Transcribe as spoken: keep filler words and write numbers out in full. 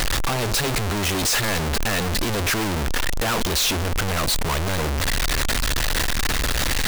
I had taken Brigitte's hand, and, in a dream, doubtless she had pronounced my name.